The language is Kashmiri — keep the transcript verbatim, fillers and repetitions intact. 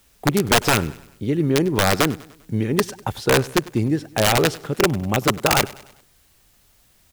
کُنہِ وٮ۪ژان ییٚلہِ میٲنۍ وازن میٲنِس افسرس تہٕ تِہنٛدِس عیالس خٲطرٕ مزٕدار